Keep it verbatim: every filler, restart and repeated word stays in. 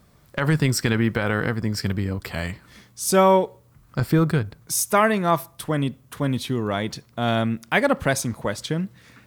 everything's going to be better. Everything's going to be okay. So I feel good. Starting off twenty twenty-two, right? Um, I got a pressing question.